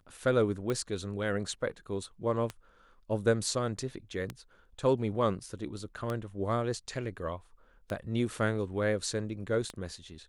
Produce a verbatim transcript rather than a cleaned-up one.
A fellow with whiskers and wearing spectacles, one of, of them scientific gents, told me once that it was a kind of wireless telegraph, that newfangled way of sending ghost messages.